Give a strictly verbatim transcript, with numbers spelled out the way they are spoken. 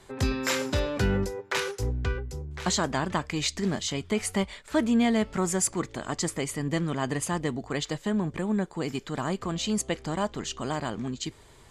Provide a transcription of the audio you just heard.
Așadar, dacă ești tânăr și ai texte, fă din ele proză scurtă. Acesta este îndemnul adresat de București F M împreună cu editura Icon și Inspectoratul Școlar al Municipiului.